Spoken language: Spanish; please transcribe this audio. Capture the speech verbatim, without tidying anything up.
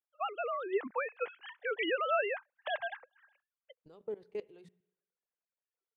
Pantalones bien puestos. Yo que yo lo doy. No, pero es que lo hice